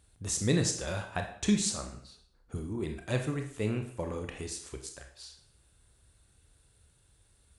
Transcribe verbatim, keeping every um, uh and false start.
This minister had two sons, who in everything followed his footsteps.